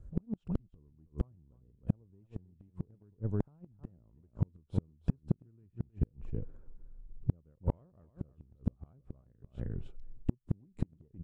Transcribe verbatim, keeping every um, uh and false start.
ever tied down because of some distant relationship. Now there are our cousins, the high flyers. If we could get